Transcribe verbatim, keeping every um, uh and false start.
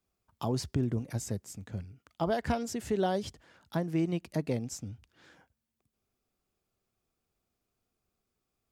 Ausbildung ersetzen können. Aber er kann sie vielleicht ein wenig ergänzen.